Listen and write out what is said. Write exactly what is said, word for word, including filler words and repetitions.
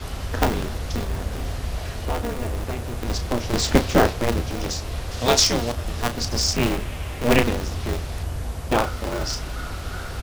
coming to Father in heaven, thank you for this portion of Scripture. I pray that you just bless your word and help us to see what it is that you're got for us.